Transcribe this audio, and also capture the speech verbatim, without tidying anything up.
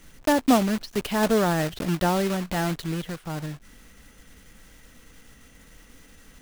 At that moment the cab arrived, and Dolly went down to meet her father.